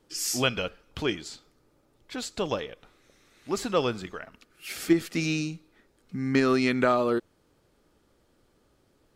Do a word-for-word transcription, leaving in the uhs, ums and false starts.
Linda, please, just delay it. Listen to Lindsey Graham. fifty million dollars